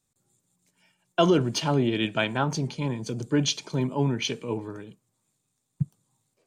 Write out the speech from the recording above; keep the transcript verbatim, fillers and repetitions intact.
Ella retaliated by mounting cannons on the bridge to claim ownership over it.